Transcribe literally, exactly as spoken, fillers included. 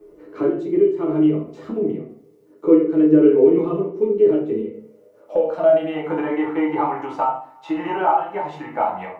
가르치기를 잘하며 참으며 거역하는 자를 온유함으로 훈계할지니 혹 하나님이 그들에게 회개함을 주사 진리를 알게 하실까 하며